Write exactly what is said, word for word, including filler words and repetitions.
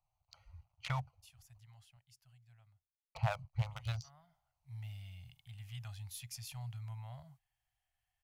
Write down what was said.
Ciao. Sur cette dimension historique de l'homme. Have languages. Mais il vit dans une succession de moments